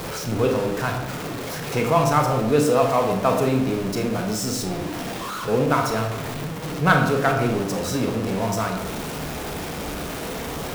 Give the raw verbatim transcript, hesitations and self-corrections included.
你回头一看，铁矿砂从五月十号高点到最近跌幅接近百分之四十五。我问大家，那你觉得钢铁股的走势有跟铁矿砂一样？